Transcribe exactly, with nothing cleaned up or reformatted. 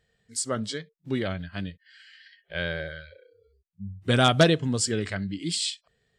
bence bu yani. Hani e, beraber yapılması gereken bir iş.